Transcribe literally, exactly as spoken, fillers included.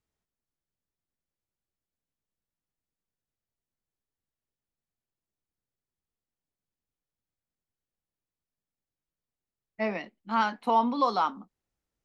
Evet. Ha, tombul olan mı?